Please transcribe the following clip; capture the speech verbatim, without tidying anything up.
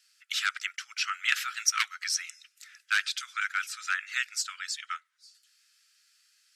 Ich habe dem Tod schon mehrfach ins Auge gesehen, leitete Holger zu seinen Heldenstorys über.